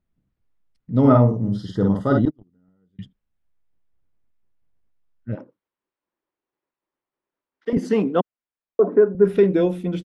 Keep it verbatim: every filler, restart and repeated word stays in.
Não é um, um sistema falido, né? Sim, sim, não você defendeu o fim dos